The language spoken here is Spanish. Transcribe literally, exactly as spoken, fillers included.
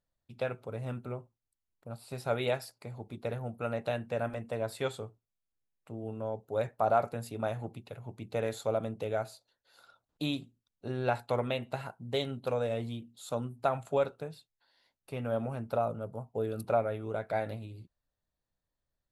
Júpiter, por ejemplo, que no sé si sabías que Júpiter es un planeta enteramente gaseoso. Tú no puedes pararte encima de Júpiter. Júpiter es solamente gas. Y las tormentas dentro de allí son tan fuertes que no hemos entrado, no hemos podido entrar. Hay huracanes y